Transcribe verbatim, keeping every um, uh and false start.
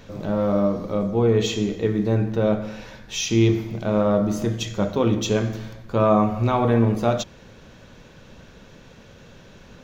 boie și evident și bisericii catolice că n-au renunțat.